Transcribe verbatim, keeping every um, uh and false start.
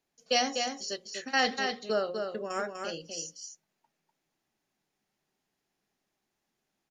His death is a tragic blow to our case.